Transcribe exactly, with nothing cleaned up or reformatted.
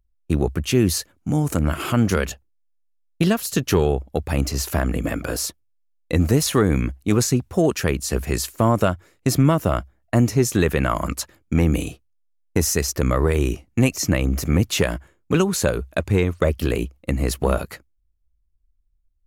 he will produce more than a hundred. He loves to draw or paint his family members. In this room, you will see portraits of his father, his mother, and his living aunt, Mimi. His sister Marie, nicknamed Mitya, will also appear regularly in his work.